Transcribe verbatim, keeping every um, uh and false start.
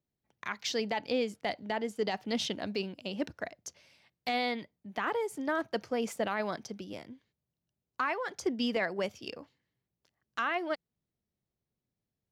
actually that is that that is the definition of being a hypocrite. And that is not the place that I want to be in. I want to be there with you. I want